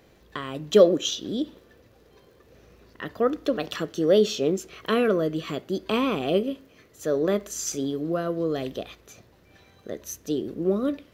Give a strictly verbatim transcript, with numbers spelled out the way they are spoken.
uh, Yoshi. According to my calculations, I already had the egg. So let's see, what will I get? Let's do one,